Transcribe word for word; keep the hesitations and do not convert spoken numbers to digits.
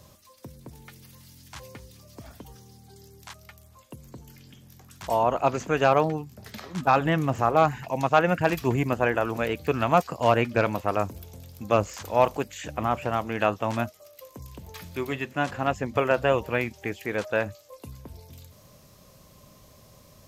और अब इसमें जा रहा हूँ डालने मसाला, और मसाले में खाली दो ही मसाले डालूंगा, एक तो नमक और एक गरम मसाला, बस। और कुछ अनाप शनाप नहीं डालता हूँ मैं, क्योंकि जितना खाना सिंपल रहता है उतना ही टेस्टी रहता है।